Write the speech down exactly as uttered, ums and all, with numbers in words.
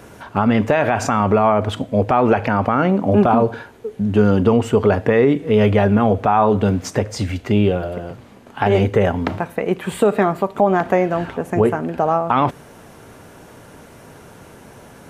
En même temps, rassembleur, parce qu'on parle de la campagne, on mm-hmm. parle d'un don sur la paye et également on parle d'une petite activité euh, à l'interne. Parfait. Et tout ça fait en sorte qu'on atteint donc le cinq cent mille dollars. Oui.